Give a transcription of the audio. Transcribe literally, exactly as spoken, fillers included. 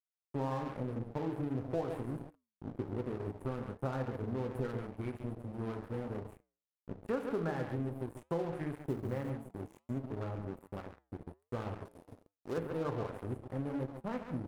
strong and imposing horses. You could literally turn the tide of the military engagement to your advantage. But just imagine if the soldiers could manage to sweep around your flank to the side with their horses and then attack you